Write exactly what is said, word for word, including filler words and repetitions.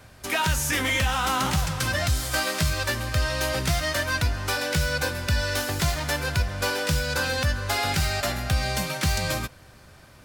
Сім'я.